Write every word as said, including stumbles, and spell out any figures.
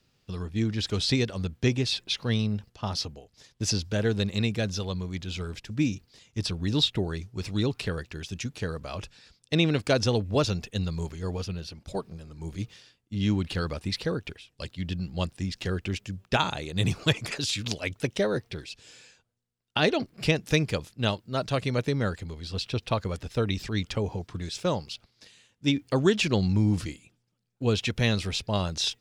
For the review, just go see it on the biggest screen possible. This is better than any Godzilla movie deserves to be. It's a real story with real characters that you care about. And even if Godzilla wasn't in the movie or wasn't as important in the movie, you would care about these characters. Like you didn't want these characters to die in any way because you like the characters. I don't can't think of, now, not talking about the American movies, let's just talk about the thirty-three Toho-produced films. The original movie was Japan's response